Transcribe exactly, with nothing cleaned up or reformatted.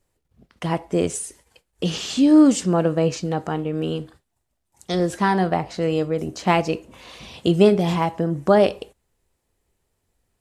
got this huge motivation up under me. It was kind of actually a really tragic event that happened, but